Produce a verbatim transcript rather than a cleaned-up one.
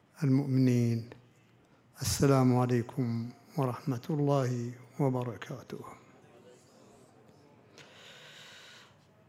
المؤمنين. السلام عليكم ورحمة الله وبركاته.